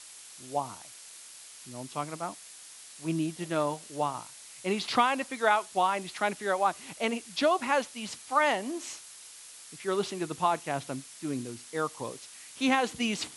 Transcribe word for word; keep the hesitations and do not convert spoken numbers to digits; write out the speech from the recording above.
why. You know what I'm talking about? We need to know why. And he's trying to figure out why, and he's trying to figure out why. And he, Job has these friends. If you're listening to the podcast, I'm doing those air quotes. He has these